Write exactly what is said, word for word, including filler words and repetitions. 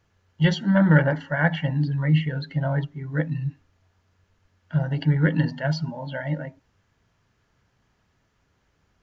Just remember that fractions and ratios can always be written, uh, they can be written as decimals, right? Like